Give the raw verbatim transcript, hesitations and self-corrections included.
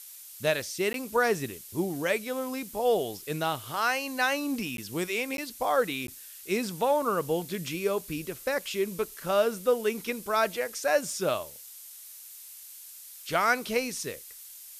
that a sitting president who regularly polls in the high nineties within his party is vulnerable to G O P defection because the Lincoln Project says so. John Kasich,